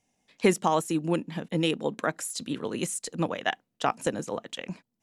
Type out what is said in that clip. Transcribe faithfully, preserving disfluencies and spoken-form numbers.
his policy wouldn't have enabled Brooks to be released in the way that Johnson is alleging.